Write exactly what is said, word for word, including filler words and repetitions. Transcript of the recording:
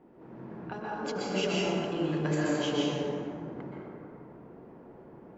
Up to shopping in a session.